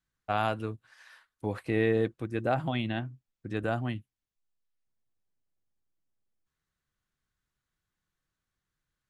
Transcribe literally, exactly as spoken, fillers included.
Dado, porque podia dar ruim, né? Podia dar ruim.